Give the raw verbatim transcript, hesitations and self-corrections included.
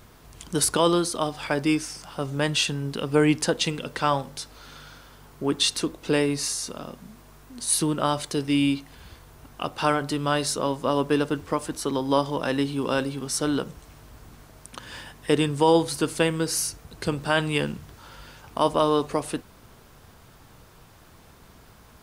The scholars of hadith have mentioned a very touching account which took place uh, soon after the apparent demise of our beloved Prophet sallallahu alaihi wasallam. It involves the famous companion of our Prophet